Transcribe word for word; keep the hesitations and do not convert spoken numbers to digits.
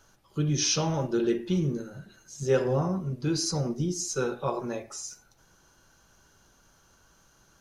Rue du Champ de l'Épine, zéro un, deux cent dix Ornex